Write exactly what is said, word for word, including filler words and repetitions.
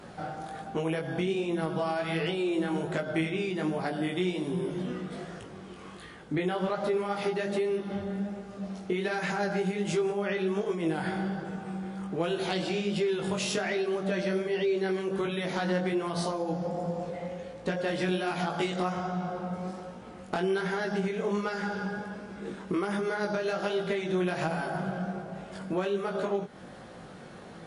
ملبين ضارعين مكبرين مهللين. بنظرة واحدة إلى هذه الجموع المؤمنة والحجيج الخشع المتجمعين من كل حدب وصوب تتجلى حقيقة أن هذه الأمة مهما بلغ الكيد لها والمكر